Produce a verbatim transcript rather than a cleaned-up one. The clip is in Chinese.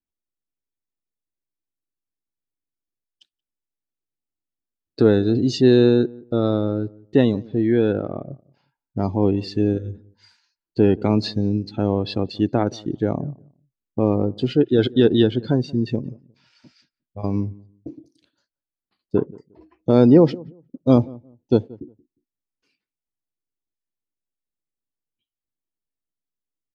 对，就是一些，呃，电影配乐啊，然后一些对，钢琴，还有小提、大提这样。呃，就是也是也也是看心情的。嗯。对，呃，你有什嗯，对。